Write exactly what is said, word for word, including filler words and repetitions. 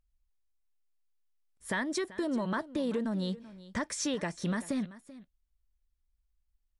さんじゅっぷんも待っているのにタクシーが来ません。